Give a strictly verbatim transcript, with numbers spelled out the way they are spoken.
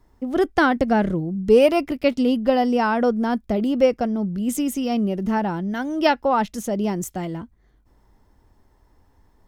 ನಿವೃತ್ತ ಆಟಗಾರ್ರು ಬೇರೆ cricket ಲೀಗ್‌ಗಳಲ್ಲಿ ಆಡೋದ್ನ ತಡೀಬೇಕನ್ನೋ BCCI. ನಿರ್ಧಾರ ನಂಗ್ಯಾಕೋ ಅಷ್ಟ್ ಸರಿ ಅನ್ಸ್ತಾ ಇಲ್ಲ.